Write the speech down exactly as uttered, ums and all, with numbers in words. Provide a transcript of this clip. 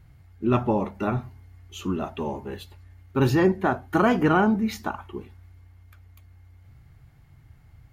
La porta, sul lato ovest, presenta tre grandi statue.